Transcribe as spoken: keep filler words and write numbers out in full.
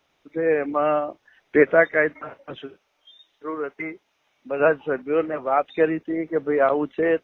છે એમાં પેટા કાયદા જરૂર હતી, બધા સભ્યોને વાત કરી હતી કે ભાઈ આવું છે